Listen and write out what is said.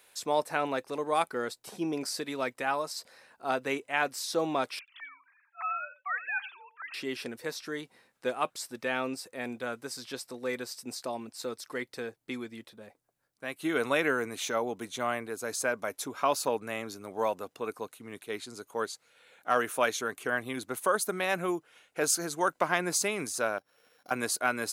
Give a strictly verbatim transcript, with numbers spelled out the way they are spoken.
small town like Little Rock or a teeming city like Dallas, uh, they add so much appreciation of history, the ups, the downs, and uh, this is just the latest installment, so it's great to be with you today. Thank you. And later in the show, we'll be joined, as I said, by two household names in the world of political communications. Of course, Ari Fleischer and Karen Hughes. But first, a man who has, has worked behind the scenes uh, on this on this